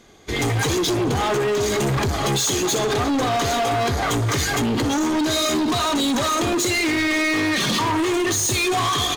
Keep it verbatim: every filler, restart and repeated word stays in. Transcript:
风中大瑞，寻找盼望，不能把你忘记，爱的希望。